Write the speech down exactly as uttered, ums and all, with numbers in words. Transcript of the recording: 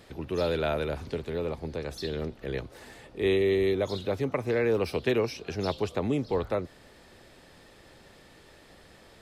Cultura de la Delegación Territorial de la Junta de Castilla y León en León. Eh, la concentración parcelaria de los oteros es una apuesta muy importante